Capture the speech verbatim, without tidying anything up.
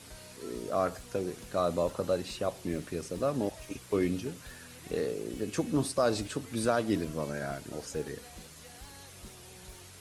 E, artık tabii galiba o kadar iş yapmıyor piyasada ama o çocuk oyuncu. E, çok nostaljik, çok güzel gelir bana yani o seri.